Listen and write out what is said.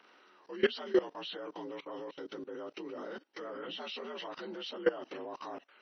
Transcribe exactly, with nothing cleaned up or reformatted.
Hoy he salido a pasear con dos grados de temperatura, ¿eh? Pero a esas horas la gente sale a trabajar.